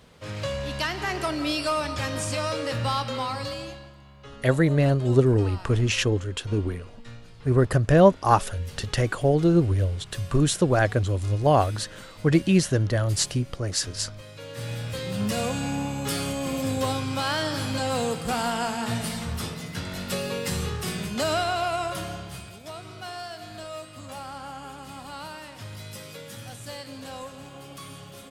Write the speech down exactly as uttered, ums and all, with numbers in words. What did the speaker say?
Y cantan conmigo en canción de Bob Marley. Every man literally put his shoulder to the wheel. We were compelled often to take hold of the wheels to boost the wagons over the logs or to ease them down steep places. No woman, no cry. No woman, no cry. I said no.